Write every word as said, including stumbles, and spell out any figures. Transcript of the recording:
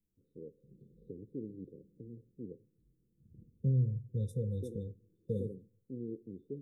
是显示了一种相似。嗯，没错没错，对。你你说